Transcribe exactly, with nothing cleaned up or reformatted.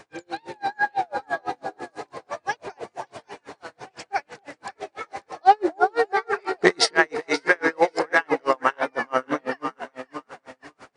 This lady is very awkward angle I'm at at the moment.